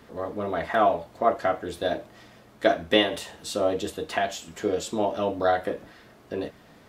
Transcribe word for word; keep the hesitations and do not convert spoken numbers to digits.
one of my Hal quadcopters that got bent, so I just attached it to a small L bracket. Then it